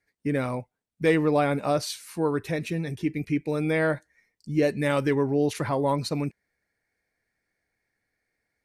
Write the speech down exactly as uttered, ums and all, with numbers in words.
you know, they rely on us for retention and keeping people in there. Yet now there were rules for how long someone